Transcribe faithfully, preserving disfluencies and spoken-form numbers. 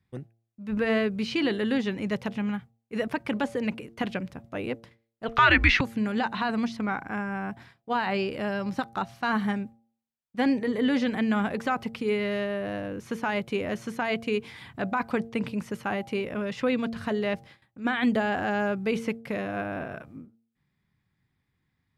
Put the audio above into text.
بيشيل الإلوجن إذا ترجمناه. إذا فكر بس إنك ترجمته، طيب القارئ بيشوف إنه لا هذا مجتمع آه واعي آه مثقف فاهم، then الإلوجن إنه exotic society society backward thinking society شوي متخلف، ما عنده uh, basic uh,